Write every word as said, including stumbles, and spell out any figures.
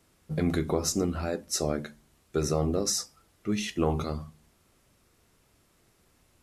im gegossenen Halbzeug, besonders durch Lunker.